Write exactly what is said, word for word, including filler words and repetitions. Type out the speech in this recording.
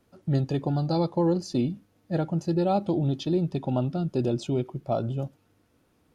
Mentre comandava Coral Sea, era considerato un eccellente comandante del suo equipaggio.